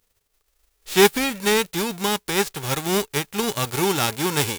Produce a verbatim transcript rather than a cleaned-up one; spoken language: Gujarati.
શેફિલ્ડને ટ્યુબમાં પેસ્ટ ભરવું એટલું અઘરું લાગ્યું નહીં.